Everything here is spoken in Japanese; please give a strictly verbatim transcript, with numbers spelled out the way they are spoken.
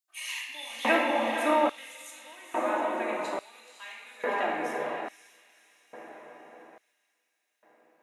そうすごいのがあの時にちょうどタイミングが来たんですよ。